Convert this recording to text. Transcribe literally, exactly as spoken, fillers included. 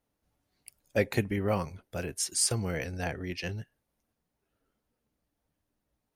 I could be wrong, but it's somewhere in that region.